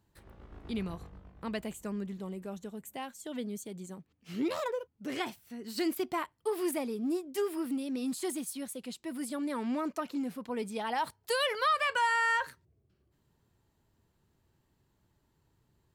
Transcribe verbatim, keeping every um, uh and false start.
Il est mort. Un bête accident de module dans les gorges de Rockstar, survenu il y a dix ans. Bref, je ne sais pas où vous allez ni d'où vous venez, mais une chose est sûre, c'est que je peux vous y emmener en moins de temps qu'il ne faut pour le dire. Alors tout le monde à bord!